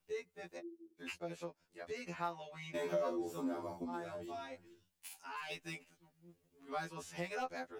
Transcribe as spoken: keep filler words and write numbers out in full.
big fifth anniversary special, yep. big Halloween, so mile by. I think we might as well hang it up after